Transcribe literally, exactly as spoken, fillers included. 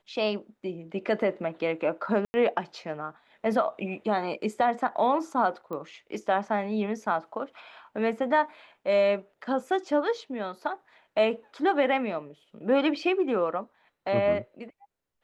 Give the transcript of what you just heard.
şey dikkat etmek gerekiyor. Kalori açığına. Mesela yani istersen on saat koş, istersen yirmi saat koş. Mesela e, kasa çalışmıyorsan e, kilo veremiyormuşsun. Böyle bir şey biliyorum. Hı hı. E, bir de